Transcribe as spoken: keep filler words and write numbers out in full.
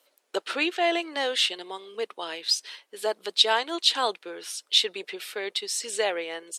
The prevailing notion among midwives is that vaginal childbirths should be preferred to caesareans,